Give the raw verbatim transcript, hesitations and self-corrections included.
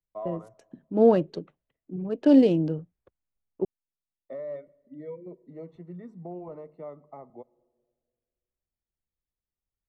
Pau, né. Muito, muito lindo. É, e eu e eu tive Lisboa, né, que a agora